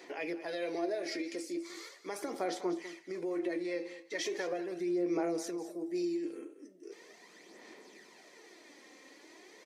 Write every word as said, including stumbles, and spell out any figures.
اگه پدر مادرش رو کسی مثلا فرض کن میبرد در یه جشن تولد، یه مراسم خوبی،